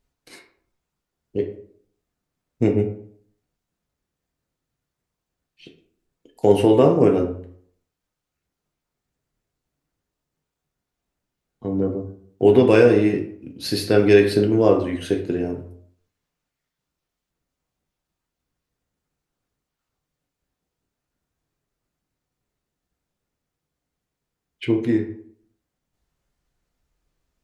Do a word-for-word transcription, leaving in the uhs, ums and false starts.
E, Hı hı. Konsoldan mı oynadın? Anladım. O da bayağı iyi sistem gereksinimi vardır, yüksektir yani. Çok iyi.